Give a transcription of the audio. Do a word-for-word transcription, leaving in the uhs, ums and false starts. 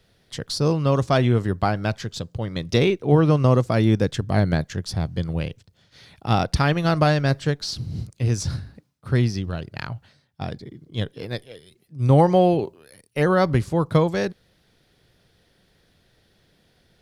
So they'll notify you of your biometrics appointment date, or they'll notify you that your biometrics have been waived. Uh, timing on biometrics is crazy right now. Uh, you know, in a normal era before COVID,